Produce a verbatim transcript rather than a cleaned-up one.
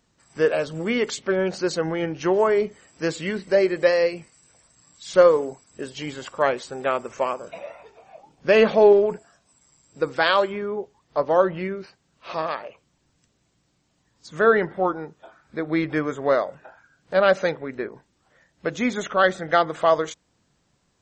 that as we experience this and we enjoy this youth day today, so is Jesus Christ and God the Father. They hold the value of our youth high. It's very important that we do as well. And I think we do. But Jesus Christ and God the Father